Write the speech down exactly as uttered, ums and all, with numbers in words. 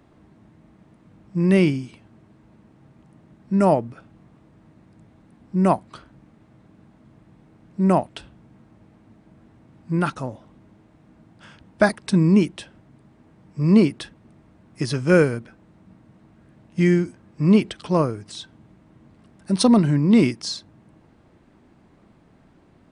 knee, knob, knock, knot, knuckle. Back to knit. Knit is a verb. You knit clothes. And someone who knits